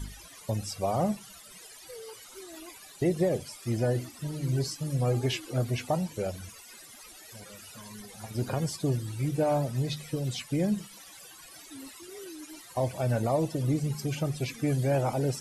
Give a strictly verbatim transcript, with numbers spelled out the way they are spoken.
Und zwar seht selbst, die Seiten müssen neu äh, bespannt werden. Also kannst du wieder nicht für uns spielen? Auf einer Laute in diesem Zustand zu spielen wäre alles